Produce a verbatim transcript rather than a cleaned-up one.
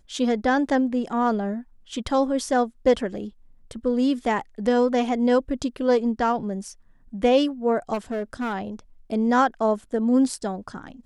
she had done them the honor, she told herself bitterly, to believe that though they had no particular endowments, they were of her kind, and not of the Moonstone kind.